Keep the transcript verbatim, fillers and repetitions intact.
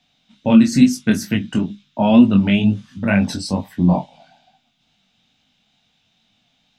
Policies specific to all the main branches of law.